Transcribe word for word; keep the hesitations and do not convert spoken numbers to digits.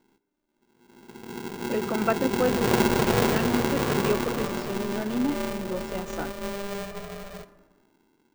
El combate fue duro y finalmente perdió por decisión unánime en doce asaltos.